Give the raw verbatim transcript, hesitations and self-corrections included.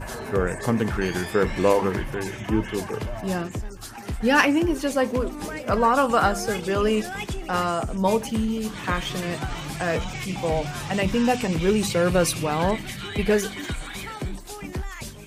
if you're a content creator, if you're a blogger, if you're a YouTuber. Yeah. Yeah, I think it's just like we, a lot of us are really uh, multi-passionate uh, people, and I think that can really serve us well because